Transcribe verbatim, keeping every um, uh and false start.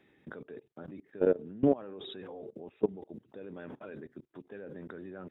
Adică nu are rost să iau o sobă cu putere mai mare decât puterea de încălzire a